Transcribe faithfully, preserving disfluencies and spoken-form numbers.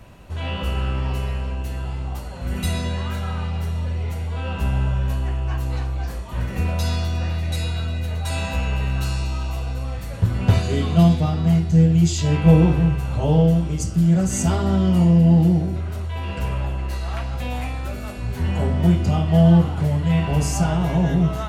E novamente lhe chegou com inspiração, com muito amor, com emoção.